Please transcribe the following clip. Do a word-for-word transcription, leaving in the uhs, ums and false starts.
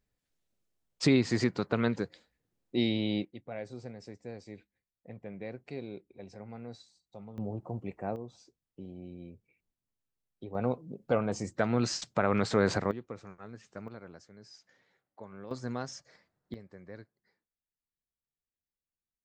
Sí, sí, sí, totalmente. Y, y para eso se necesita decir, entender que el, el ser humano es, somos muy complicados y, y bueno, pero necesitamos, para nuestro desarrollo personal, necesitamos las relaciones con los demás y entender